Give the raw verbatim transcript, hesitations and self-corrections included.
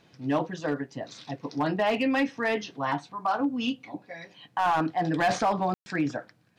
No preservatives. I put one bag in my fridge, lasts for about a week. Okay. Um, and the rest I'll go in the freezer.